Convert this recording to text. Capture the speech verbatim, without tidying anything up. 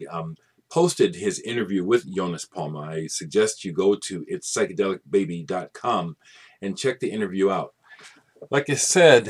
um, posted his interview with Jonas Palma. I suggest you go to its psychedelic baby dot com and check the interview out. Like I said,